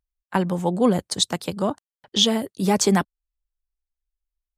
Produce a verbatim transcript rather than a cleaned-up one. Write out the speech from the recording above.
albo w ogóle coś takiego, że ja cię na